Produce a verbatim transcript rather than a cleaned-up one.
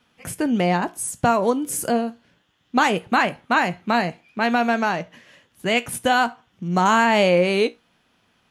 sechsten März bei uns, äh, Mai, Mai, Mai, Mai, Mai, Mai, Mai, Mai, sechster Mai